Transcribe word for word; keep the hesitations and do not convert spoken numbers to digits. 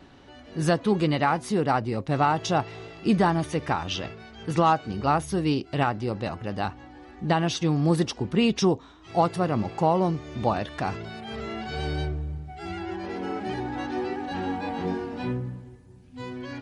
Za tu generaciju radio pevača i danas se kaže zlatni glasovi Radio Beograda. Današnju muzičku priču otvaramo kolom Bojerka.